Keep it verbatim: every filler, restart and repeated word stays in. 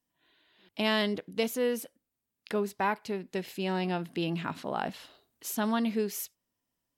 And this is goes back to the feeling of being half alive. Someone who's